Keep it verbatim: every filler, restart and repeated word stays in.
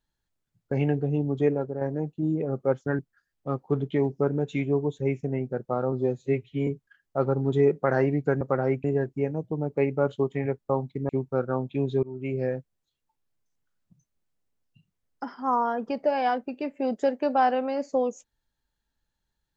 कहीं ना कहीं मुझे लग रहा है ना कि पर्सनल खुद के ऊपर मैं चीज़ों को सही से नहीं कर पा रहा हूँ। जैसे कि अगर मुझे पढ़ाई भी करना पढ़ाई की जाती है ना, तो मैं कई बार सोचने लगता हूँ कि मैं क्यों कर रहा हूँ, क्यों जरूरी है। हाँ ये तो है यार, क्योंकि फ्यूचर के बारे में सोच